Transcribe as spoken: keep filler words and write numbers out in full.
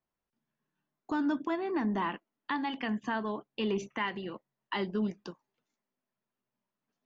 Cuando pueden andar, han alcanzado el estadio adulto.